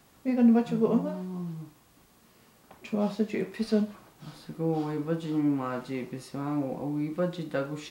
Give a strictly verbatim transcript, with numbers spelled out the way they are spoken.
Igan ni baca buat apa? Cuaca je pisan. Asal kau ibaji ni macam pisan, aku ibaji dagu.